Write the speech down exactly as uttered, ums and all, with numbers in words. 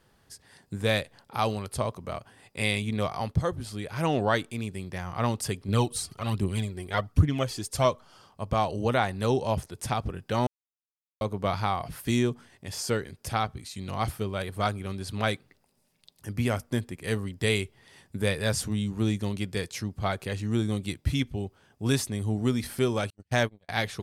that I want to talk about. And, you know, on purposely, I don't write anything down. I don't take notes. I don't do anything. I pretty much just talk about what I know off the top of the dome. Talk about how I feel and certain topics. You know, I feel like if I can get on this mic and be authentic every day, that that's where you really going to get that true podcast. You're really going to get people listening who really feel like you're having an actual